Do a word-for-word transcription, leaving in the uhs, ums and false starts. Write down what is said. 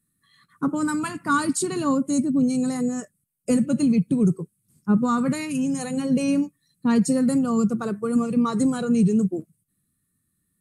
അപ്പോൾ നമ്മൾ കാഴ്ചയുടെ ലോകത്തേക്ക് കുഞ്ഞുങ്ങളെ അങ്ങ് എളുപ്പത്തിൽ വിട്ടുകൊടുക്കും. അപ്പോൾ അവിടെ ഈ നിറങ്ങളുടെയും കാഴ്ചകളുടെയും ലോകത്ത് പലപ്പോഴും അവർ മതിമറന്നിരുന്നു പോകും.